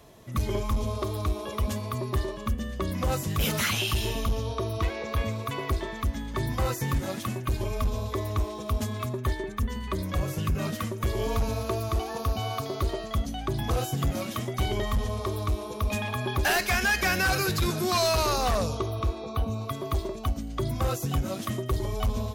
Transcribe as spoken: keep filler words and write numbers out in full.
Ekene Chukwu